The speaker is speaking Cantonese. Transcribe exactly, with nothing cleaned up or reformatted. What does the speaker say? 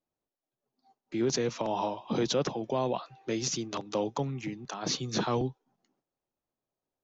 表姐放學去左土瓜灣美善同道公園打韆鞦